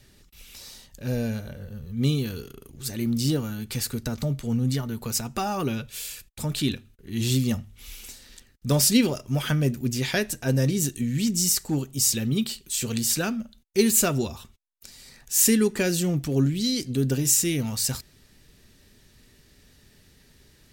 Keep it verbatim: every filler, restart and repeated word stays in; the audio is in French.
Euh, mais euh, vous allez me dire, euh, qu'est-ce que t'attends pour nous dire de quoi ça parle ? Tranquille, j'y viens. Dans ce livre, Mohamed Oudihat analyse huit discours islamiques sur l'islam et le savoir. C'est l'occasion pour lui de dresser un certain